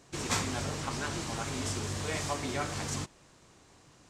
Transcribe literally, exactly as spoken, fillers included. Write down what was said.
สิ่งที่เราต้องทำหน้าที่ของเราให้ดีที่สุดเพื่อให้เขามียอดขายสูง